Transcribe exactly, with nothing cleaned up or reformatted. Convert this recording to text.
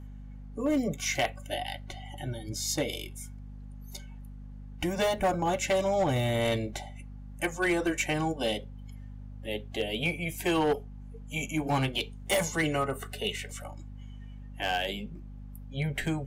Go ahead and check that, and then save. Do that on my channel and every other channel that that uh, you, you feel you, you want to get every notification from. Uh, YouTube